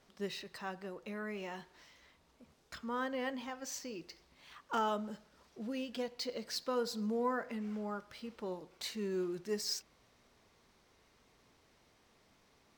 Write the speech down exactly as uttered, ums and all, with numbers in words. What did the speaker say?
the Chicago area. Come on in, have a seat. Um, we get to expose more and more people to this